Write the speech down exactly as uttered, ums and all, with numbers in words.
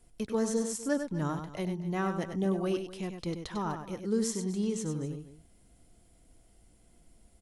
It was a slip knot, and now that no weight kept it taut, it loosened easily.